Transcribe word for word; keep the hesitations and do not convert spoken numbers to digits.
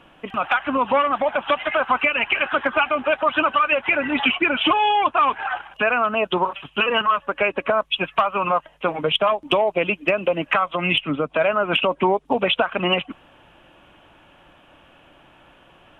Ataca no bola, na volta só para Keres. Keres foi caçado, onde é na praia. Keres nisto, expira, шут, аут. Терена не е добро състояние, но аз така и така ще спазвам това, което съм обещал. До Велик ден да не казвам нищо за терена, защото обещаха ми нещо.